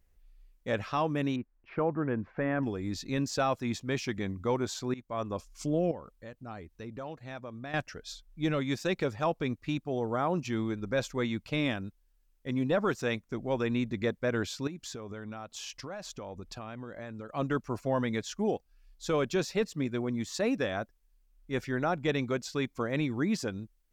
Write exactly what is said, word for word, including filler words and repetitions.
at how many children and families in Southeast Michigan go to sleep on the floor at night. They don't have a mattress. You know, you think of helping people around you in the best way you can, and you never think that, well, they need to get better sleep so they're not stressed all the time or and they're underperforming at school. So it just hits me that when you say that, if you're not getting good sleep for any reason,